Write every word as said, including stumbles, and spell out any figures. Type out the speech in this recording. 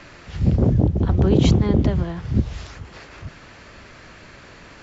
обычное тв